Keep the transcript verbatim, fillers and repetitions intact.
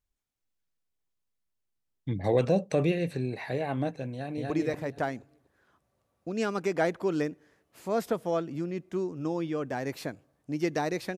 هو ده الطبيعي في الحياة عامة يعني বড়ি দেখায় টাইম উনি আমাকে গাইড করলেন first of all you need to know your direction নিজের ডাইরেকশন